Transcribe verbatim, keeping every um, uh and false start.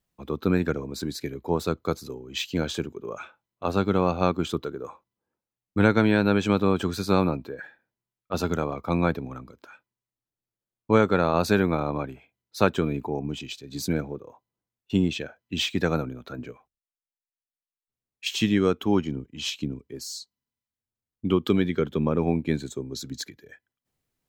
ドットメディカルを結びつける工作活動を意識がしていることは朝倉は把握しとったけど、村上や鍋島と直接会うなんて朝倉は考えてもおらんかった。親から焦るがあまり薩長の意向を無視して実名報道、被疑者一色高則の誕生。七里は当時の一色の S、 ドットメディカルとマルホン建設を結びつけて